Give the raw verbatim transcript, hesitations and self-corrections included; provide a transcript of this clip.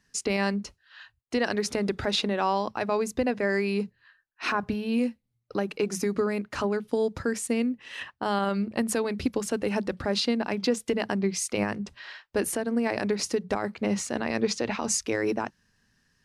stand, didn't understand depression at all. I've always been a very happy, like exuberant, colorful person. Um, and so when people said they had depression, I just didn't understand. But suddenly I understood darkness, and I understood how scary that